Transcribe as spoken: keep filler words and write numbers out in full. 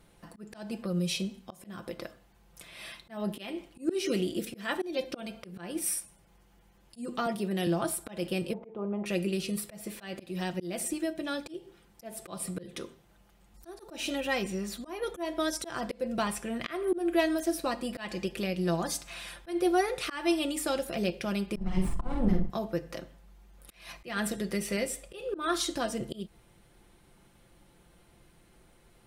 without the permission of an arbiter. Now again, usually if you have an electronic device, you are given a loss, but again, if the atonement regulations specify that you have a less severe penalty, that's possible too. Now the question arises, why were Grandmaster Adipin Bhaskaran and Women Grandmaster Swati Ghate declared lost when they weren't having any sort of electronic device on them or with them? The answer to this is, in March two thousand eight,